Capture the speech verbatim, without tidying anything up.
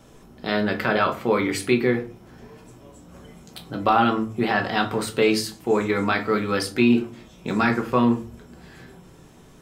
and a cutout for your speaker. The bottom, you have ample space for your micro U S B, your microphone.